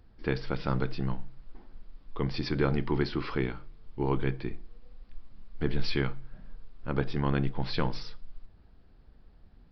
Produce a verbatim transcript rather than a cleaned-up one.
Test face à un bâtiment. Comme si ce dernier pouvait souffrir ou regretter. Mais bien sûr, un bâtiment n'a ni conscience,